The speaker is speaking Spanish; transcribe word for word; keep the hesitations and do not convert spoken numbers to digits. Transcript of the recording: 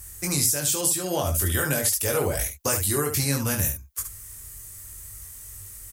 Essentials you'll want for your next getaway, like European linen,